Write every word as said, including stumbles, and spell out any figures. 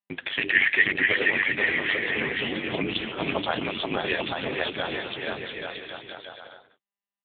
und kritisch gegenüber den Finanzen und von einer